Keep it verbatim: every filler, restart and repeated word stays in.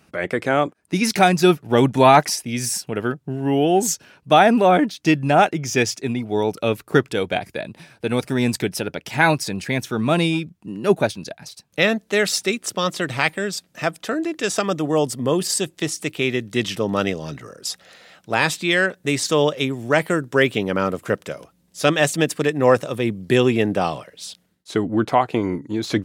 bank account. These kinds of roadblocks, these whatever rules, by and large, did not exist in the world of crypto back then. The North Koreans could set up accounts and transfer money, no questions asked. And their state-sponsored hackers have turned into some of the world's most sophisticated digital money launderers. Last year, they stole a record-breaking amount of crypto. Some estimates put it north of a billion dollars. So we're talking, you know,